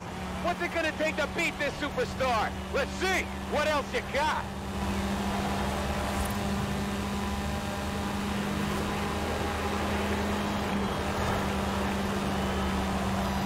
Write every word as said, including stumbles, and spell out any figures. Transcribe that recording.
What's it gonna take to beat this superstar? Let's see. What else you got?